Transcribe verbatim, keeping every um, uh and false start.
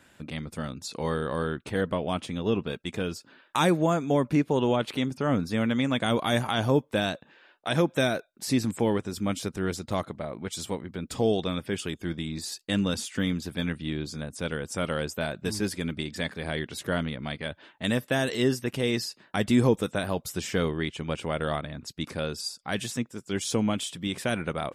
Game of Thrones or or care about watching a little bit, because I want more people to watch Game of Thrones. You know what I mean? Like I I, I hope that I hope that season four, with as much that there is to talk about, which is what we've been told unofficially through these endless streams of interviews and et cetera, et cetera, is that this mm. is going to be exactly how you're describing it, Micah. And if that is the case, I do hope that that helps the show reach a much wider audience, because I just think that there's so much to be excited about.